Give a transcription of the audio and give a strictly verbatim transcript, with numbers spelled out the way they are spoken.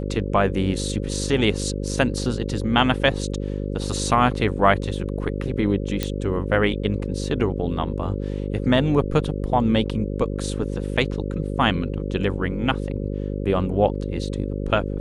detected by these supercilious censors, it is manifest the society of writers would quickly be reduced to a very inconsiderable number if men were put upon making books with the fatal confinement of delivering nothing beyond what is to the purpose.